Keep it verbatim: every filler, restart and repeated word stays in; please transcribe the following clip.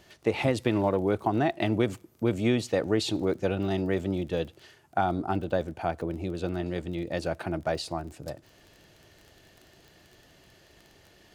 there has been a lot of work on that, and we've we've used that recent work that Inland Revenue did um, under David Parker when he was Inland Revenue as our kind of baseline for that.